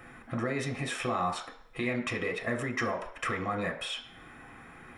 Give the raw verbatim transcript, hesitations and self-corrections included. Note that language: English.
and raising his flask, he emptied it every drop between my lips.